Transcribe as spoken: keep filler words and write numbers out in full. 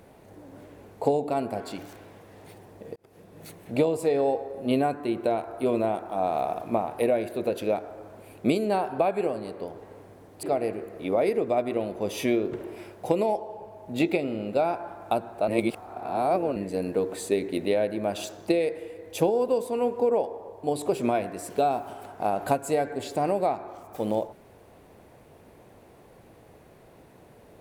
高官たち、行政を担っていたようなあ、まあ、偉い人たちがみんなバビロンへと行かれる、いわゆるバビロン捕囚、この事件があったねぎ前ろくせいきでありまして、ちょうどその頃、もう少し前ですが、活躍したのがこの